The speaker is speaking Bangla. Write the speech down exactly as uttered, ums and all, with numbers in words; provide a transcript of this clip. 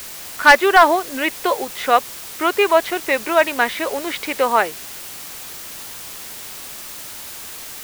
খাজুরাহো নৃত্য উৎসব প্রতি বছর ফেব্রুয়ারি মাসে অনুষ্ঠিত হয়।